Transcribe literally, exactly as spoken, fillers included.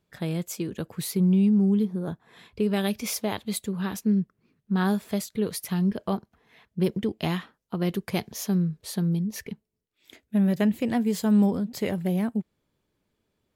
kreativt og kunne se nye muligheder. Det kan være rigtig svært, hvis du har sådan en meget fastlåst tanke om, hvem du er og hvad du kan som, som menneske. Men hvordan finder vi så mod til at være